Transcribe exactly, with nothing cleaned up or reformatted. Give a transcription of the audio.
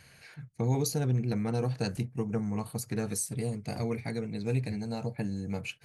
فهو بص، انا بن... لما انا رحت اديك بروجرام ملخص كده في السريع، انت اول حاجه بالنسبه لي كان ان انا اروح الممشى.